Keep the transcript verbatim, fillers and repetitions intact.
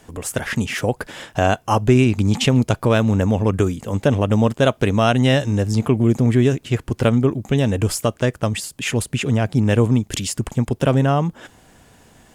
To byl strašný šok, aby k ničemu takovému nemohlo dojít. On ten hladomor teda primárně nevznikl kvůli tomu, že těch potravin byl úplně nedostatek, tam šlo spíš o nějaký nerovný přístup k těm potravinám.